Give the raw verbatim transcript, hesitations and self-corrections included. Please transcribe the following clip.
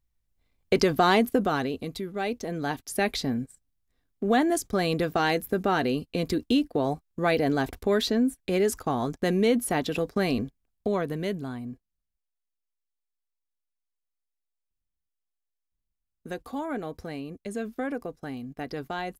It divides the body into right and left sections. When this plane divides the body into equal right and left portions, it is called the mid-sagittal plane, or the midline. The coronal plane is a vertical plane that divides